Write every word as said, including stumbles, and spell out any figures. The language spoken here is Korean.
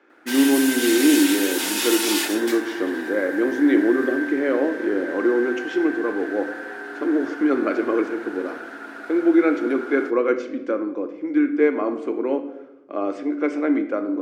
윤호님이 예, 문자를 좀 공문을 주셨는데 명수님 오늘도 함께해요. 예, 어려우면 초심을 돌아보고 성공하면 마지막을 살펴보라. 행복이란 저녁 때 돌아갈 집이 있다는 것, 힘들 때 마음속으로 아, 생각할 사람이 있다는 것.